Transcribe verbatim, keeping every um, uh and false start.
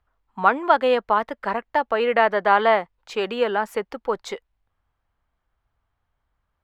மண் வகைய பார்த்து கரெக்டா பயிரிடாததால செடியெல்லாம் செத்துப் போச்சு.